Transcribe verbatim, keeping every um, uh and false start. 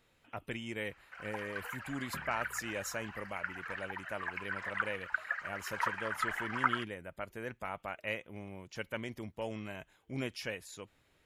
aprire eh, futuri spazi assai improbabili, per la verità lo vedremo tra breve, al sacerdozio femminile da parte del Papa è un, certamente un po' un, un eccesso.